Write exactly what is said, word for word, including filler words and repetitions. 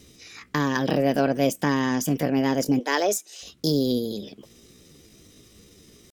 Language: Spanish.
alrededor de estas enfermedades mentales y